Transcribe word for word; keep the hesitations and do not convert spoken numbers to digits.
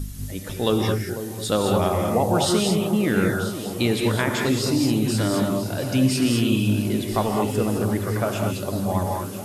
a closure. So uh, what we're seeing here is we're actually seeing some, uh, D C is probably feeling the repercussions of Marvel.